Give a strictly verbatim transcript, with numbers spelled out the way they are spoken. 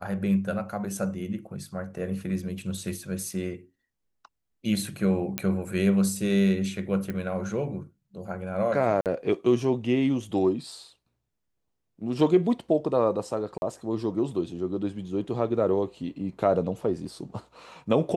arrebentando a cabeça dele com esse martelo. Infelizmente, não sei se vai ser isso que eu, que eu vou ver. Você chegou a terminar o jogo do Ragnarok? Cara, eu, eu joguei os dois. Eu joguei muito pouco da, da saga clássica, mas eu joguei os dois. Eu joguei o dois mil e dezoito e dezoito e o Ragnarok. E, cara, não faz isso. Não